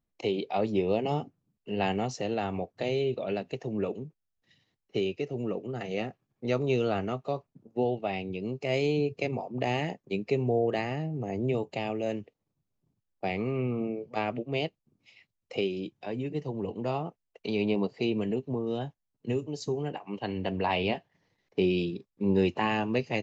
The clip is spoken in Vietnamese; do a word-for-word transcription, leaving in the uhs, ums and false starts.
Thì ở giữa nó là nó sẽ là một cái, gọi là, cái thung lũng. Thì cái thung lũng này á, giống như là nó có vô vàn những cái cái mỏm đá, những cái mô đá mà nhô cao lên khoảng ba bốn mét. Thì ở dưới cái thung lũng đó, ví dụ như mà khi mà nước mưa á, nước nó xuống nó đọng thành đầm lầy á, thì người ta mới khai